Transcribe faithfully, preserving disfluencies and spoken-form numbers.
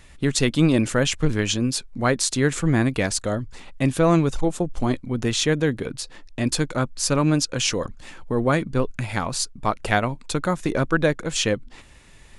You're taking in fresh provisions. White steered for Madagascar, and fell in with Hopeful Point, where they shared their goods, and took up settlements ashore, where White built a house, bought cattle, took off the upper deck of ship,